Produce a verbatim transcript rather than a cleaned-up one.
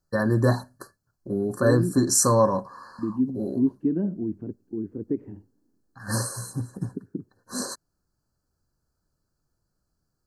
يعني ضحك وفاهم فاهم؟ في إثارة بيجيب و... فلوس كده ويفرت ويفرتكها.